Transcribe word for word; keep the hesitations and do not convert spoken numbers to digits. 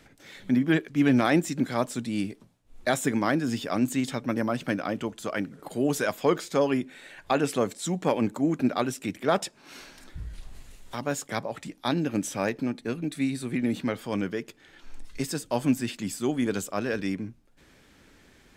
Wenn die Bibel, Bibel hineinsieht und gerade so die erste Gemeinde sich ansieht, hat man ja manchmal den Eindruck, so eine große Erfolgsstory, alles läuft super und gut und alles geht glatt. Aber es gab auch die anderen Zeiten und irgendwie, so viel nehme ich mal vorneweg, ist es offensichtlich so, wie wir das alle erleben,